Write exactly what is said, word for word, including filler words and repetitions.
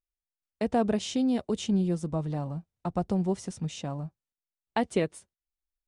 Это обращение очень ее забавляло, а потом вовсе смущало. Отец.